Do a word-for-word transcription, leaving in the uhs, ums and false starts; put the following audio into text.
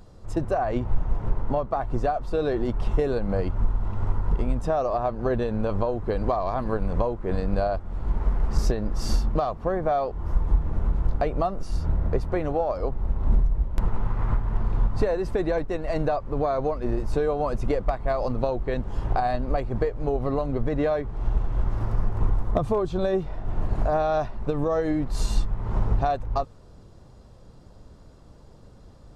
Today, my back is absolutely killing me. You can tell that I haven't ridden the Vulcan, well, I haven't ridden the Vulcan in uh, since, well, probably about eight months. It's been a while. So yeah, this video didn't end up the way I wanted it to. I wanted to get back out on the Vulcan and make a bit more of a longer video. Unfortunately, uh, the roads had other